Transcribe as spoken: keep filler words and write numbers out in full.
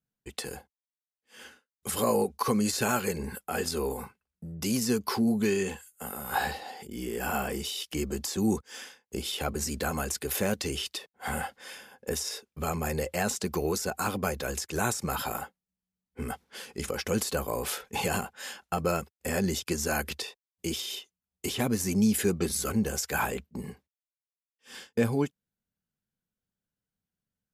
Bitte. Frau Kommissarin, also, diese Kugel, äh, ja, ich gebe zu, ich habe sie damals gefertigt. Es war meine erste große Arbeit als Glasmacher. Ich war stolz darauf, ja, aber ehrlich gesagt, ich, ich habe sie nie für besonders gehalten. Er holt